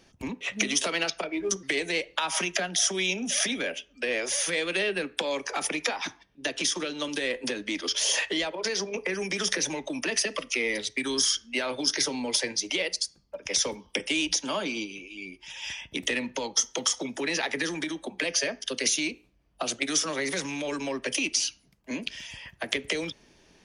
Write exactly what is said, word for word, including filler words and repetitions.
que justament el pavirus ve d'African Swine Fever, de febre del porc africà. D'aquí surt el nom de, del virus. Llavors, és un, és un virus que és molt complex, eh? Perquè els virus, hi ha alguns que són molt senzillets, perquè són petits, no? I, i, i tenen pocs, pocs components. Aquest és un virus complex, eh? Tot així, els virus són organismes molt, molt petits. Mm? Aquest té uns